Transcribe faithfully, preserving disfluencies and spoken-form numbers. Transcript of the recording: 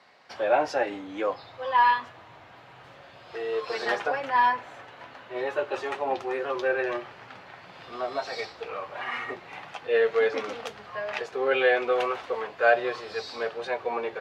Esperanza y yo. Hola. Eh, pues buenas, en esta, buenas. En esta ocasión, como pudieron ver en una masaje, eh, pues estuve leyendo unos comentarios y se, me puse en comunicación